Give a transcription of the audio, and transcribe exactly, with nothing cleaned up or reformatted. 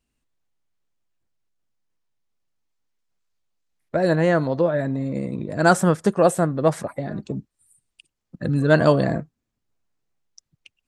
فعلا هي موضوع يعني انا اصلا بفتكره اصلا بفرح يعني كده من زمان قوي يعني.